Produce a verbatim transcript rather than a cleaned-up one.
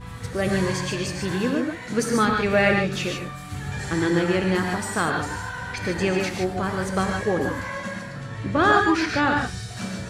Склонилась через перила, высматривая Аличию. Она, наверное, опасалась, что девочка упала с балкона. «Бабушка!»